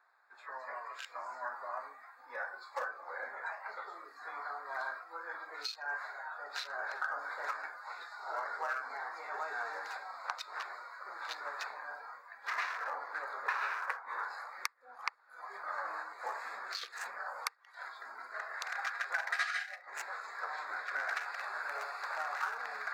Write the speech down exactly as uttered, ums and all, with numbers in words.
It's rolling on a stone or body? Yeah, it's part of the way I get it. I think we agreed on that. What did we discuss? That's uh, the content. White, white, yeah, white. fourteen to sixteen hours.